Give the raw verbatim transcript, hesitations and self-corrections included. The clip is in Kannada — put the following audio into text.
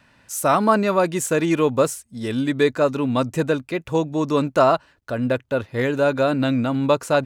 ಸಾಮಾನ್ಯವಾಗಿ ಸರಿ ಇರೋ ಬಸ್ ಎಲ್ಲಿ ಬೇಕಾದ್ರೂ ಮಧ್ಯದಲ್ ಕೆಟ್ಟ್ ಹೋಗ್ಬೋದು ಅಂತ ಕಂಡಕ್ಟರ್ ಹೇಳ್ದಾಗ ನಂಗ್ ನಂಬಕ್ ಸಾಧ್ಯ